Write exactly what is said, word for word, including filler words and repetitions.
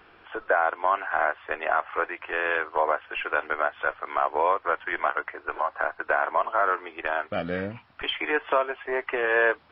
درمان هست، یعنی افرادی که وابسته شدن به مصرف مواد و توی مراکز ما تحت درمان قرار میگیرن. بله. پیشگیری ثالثیه که